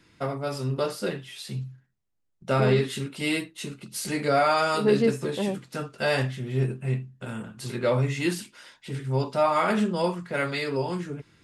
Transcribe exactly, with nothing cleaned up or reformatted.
Tava vazando bastante, sim. Daí Hum, eu tive que, tive que o desligar, daí registro. depois tive É. que tentar, é, tive que eh, ah, desligar o registro, tive que voltar lá de novo, que era meio longe,